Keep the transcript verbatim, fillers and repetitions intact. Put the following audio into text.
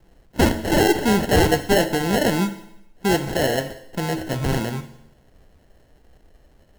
Inside a certain room, he observed to Mister Hinman.